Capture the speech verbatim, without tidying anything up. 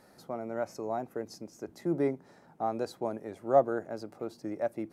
This one and the rest of the line, for instance, the tubing on this one is rubber as opposed to the F E